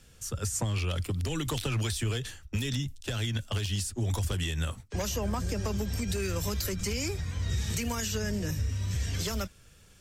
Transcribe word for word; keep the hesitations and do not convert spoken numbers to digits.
Saint-Jacques. Dans le cortège bressurais, Nelly, Karine, Régis ou encore Fabienne. Moi, je remarque qu'il n'y a pas beaucoup de retraités. Des moins jeunes, il y en a